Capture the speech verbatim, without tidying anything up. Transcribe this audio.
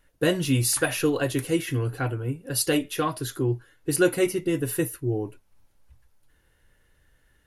Benji Special Educational Academy, a state charter school, is located near the Fifth Ward.